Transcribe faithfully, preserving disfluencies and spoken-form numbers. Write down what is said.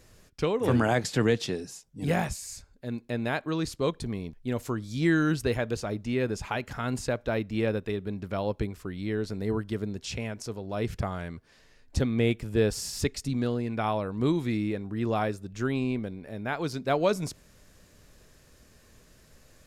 Totally. From rags to riches. You know? Yes. And and that really spoke to me. You know, for years, they had this idea, this high concept idea that they had been developing for years, and they were given the chance of a lifetime to make this sixty million dollars movie and realize the dream. And, and that wasn't, that wasn't